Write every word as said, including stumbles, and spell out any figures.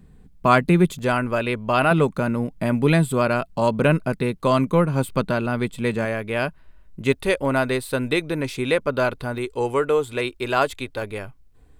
Party ਵਿੱਚ ਜਾਣ ਵਾਲੇ ਬਾਰਾਂ ਲੋਕਾਂ ਨੂੰ ਐਂਬੂਲੈਂਸ ਦੁਆਰਾ ਔਬਰਨ ਅਤੇ ਕੌਨਕੌਰਡ ਹਸਪਤਾਲਾਂ ਵਿੱਚ ਲਿਜਾਇਆ ਗਿਆ, ਜਿੱਥੇ ਉਨ੍ਹਾਂ ਦੇ ਸੰਦਿਗਧ ਨਸ਼ੀਲੇ ਪਦਾਰਥਾਂ ਦੀ ਓਵਰਡੋਜ਼ ਲਈ ਇਲਾਜ ਕੀਤਾ ਗਿਆ।